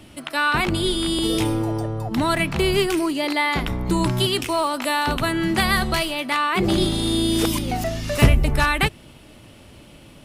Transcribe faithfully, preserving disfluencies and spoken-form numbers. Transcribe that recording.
காணி மொரட்டு முயல தூக்கி போக வந்த பயடா நீ கரட்டு காட